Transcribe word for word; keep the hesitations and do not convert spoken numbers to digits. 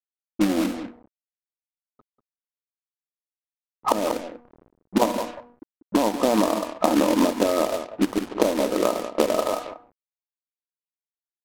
はい。まあ、まあ、岡山、あの、また行く機会などがあったら、